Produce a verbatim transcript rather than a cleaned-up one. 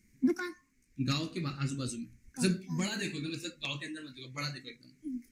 दुकान गांव के आजू बाजू में, बड़ा देखो एकदम, गांव के अंदर मत देखो, बड़ा देखो एकदम।